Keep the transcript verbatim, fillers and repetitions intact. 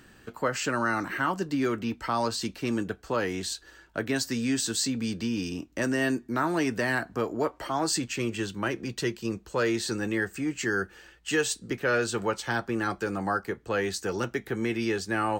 a question around how the D O D policy came into place against the use of C B D, and then not only that, but what policy changes might be taking place in the near future just because of what's happening out there in the marketplace. The Olympic Committee is now